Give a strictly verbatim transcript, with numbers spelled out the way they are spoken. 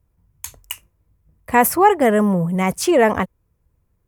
Kasuwar garinmu na ci ran Alhamis.